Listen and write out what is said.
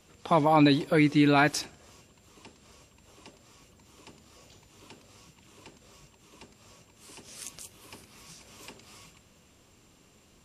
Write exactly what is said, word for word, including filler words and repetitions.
Power on the L E D light.